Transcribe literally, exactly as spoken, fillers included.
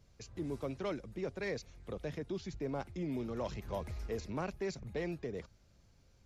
Inmucontrol Bio tres protege tu sistema inmunológico. Es martes veinte de